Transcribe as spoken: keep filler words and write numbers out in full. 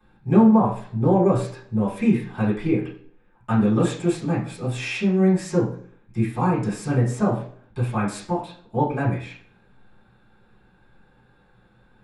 No moth, nor rust, nor thief had appeared, and the lustrous lengths of shimmering silk defied the sun itself to find spot or blemish.